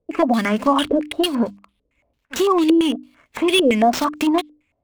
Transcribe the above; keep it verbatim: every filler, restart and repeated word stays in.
यसको भनाइको अर्थ के हो? के उनी फेरि हेर्न सक्दिन?